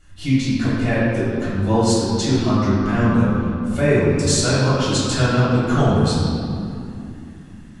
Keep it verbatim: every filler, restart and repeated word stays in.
Cutie Coquette, that convulsed the two hundred pounder, failed to so much as turn up the corners.